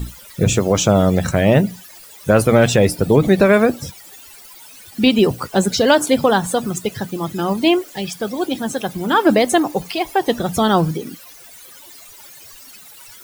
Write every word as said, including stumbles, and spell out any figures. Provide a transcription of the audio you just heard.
יושב ראש המכהן, ואז זאת אומרת שההסתדרות מתערבת? בדיוק. אז כשלא הצליחו לאסוף מספיק חתימות מהעובדים, ההסתדרות נכנסת לתמונה ובעצם עוקפת את רצון העובדים.